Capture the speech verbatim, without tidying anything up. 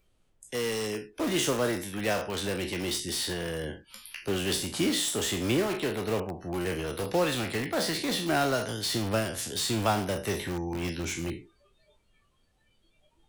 Ε, πολύ σοβαρή τη δουλειά, όπως λέμε και εμείς, της ε, πυροσβεστικής, στο σημείο και τον τρόπο που δουλεύει το πόρισμα κλπ. Σε σχέση με άλλα συμβάντα τέτοιου είδους